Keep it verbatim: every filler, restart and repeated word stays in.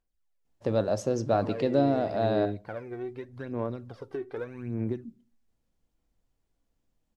تبقى الاساس بعد كده. آه، والله كلام جميل جدا، وانا اتبسطت بالكلام جدا.